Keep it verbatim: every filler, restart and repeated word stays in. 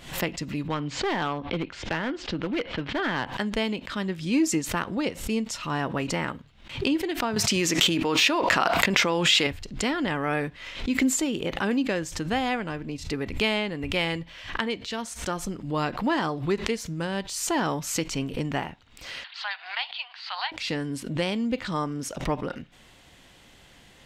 effectively one cell, it expands to the width of that, and then it kind of uses that width the entire way down. Even if I was to use a keyboard shortcut, Control Shift down arrow, you can see it only goes to there, and I would need to do it again and again, and it just doesn't work well with this merged cell sitting in there. So making selections then becomes a problem.